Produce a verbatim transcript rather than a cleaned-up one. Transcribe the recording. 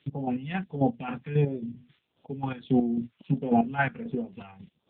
psicomanía como parte de, como de su superar la depresión, o sea,